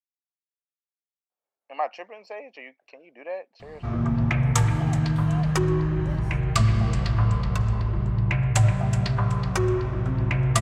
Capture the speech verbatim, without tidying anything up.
Am I tripping, Sage? Are you, can you do that? Seriously?